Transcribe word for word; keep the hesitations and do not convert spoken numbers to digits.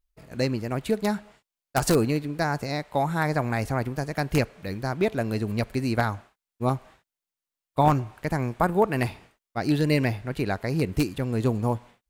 Ở đây mình sẽ nói trước nhá. Giả sử như chúng ta sẽ có hai cái dòng này, sau này chúng ta sẽ can thiệp để chúng ta biết là người dùng nhập cái gì vào, đúng không? Còn cái thằng password này này và username này nó chỉ là cái hiển thị cho người dùng thôi.